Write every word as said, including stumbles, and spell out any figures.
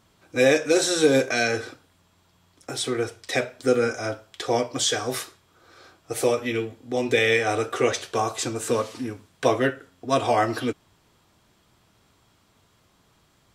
Uh, this is a, a, a sort of tip that I, I taught myself. I thought, you know, one day I had a crushed box and I thought, you know, buggered, what harm can it